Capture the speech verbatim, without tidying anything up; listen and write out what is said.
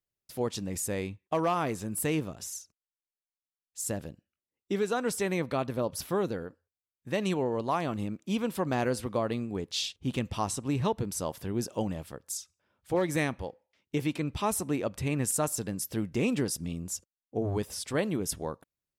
fortune, they say, "Arise and save us." seven. If his understanding of God develops further, then he will rely on him even for matters regarding which he can possibly help himself through his own efforts. For example, if he can possibly obtain his sustenance through dangerous means or with strenuous work,